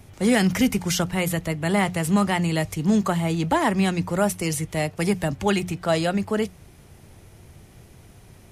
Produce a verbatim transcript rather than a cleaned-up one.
vagy olyan kritikusabb helyzetekben, lehet ez magánéleti, munkahelyi, bármi, amikor azt érzitek, vagy éppen politikai, amikor egy